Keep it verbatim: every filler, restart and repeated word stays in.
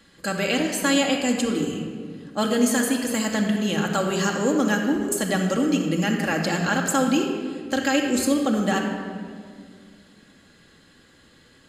K B R, saya Eka Juli. Organisasi Kesehatan Dunia atau W H O mengaku sedang berunding dengan Kerajaan Arab Saudi terkait usul penundaan